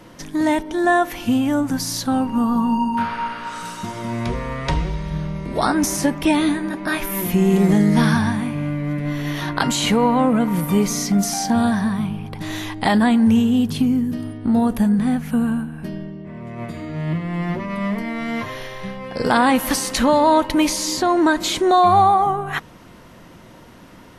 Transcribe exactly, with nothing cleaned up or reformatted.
Let love heal the sorrow. Once again I feel alive. I'm sure of this inside, and I need you more than ever. Life has taught me so much more.